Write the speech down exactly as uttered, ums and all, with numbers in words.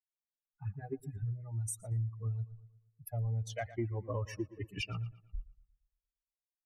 احمقی که همه را مسخره می‌کند می‌تواند شهری را به آشوب بکشاند.